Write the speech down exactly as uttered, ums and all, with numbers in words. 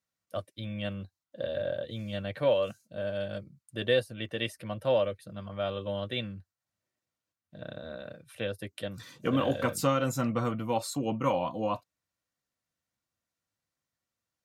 att ingen, eh, ingen är kvar. Eh, det är det som lite risker man tar också när man väl har lånat in eh, flera stycken. Ja, men och att Sörensen behövde vara så bra och att